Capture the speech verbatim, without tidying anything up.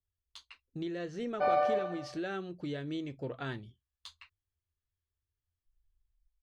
ni lazima kwa kila Muislamu kuiamini Qur'ani.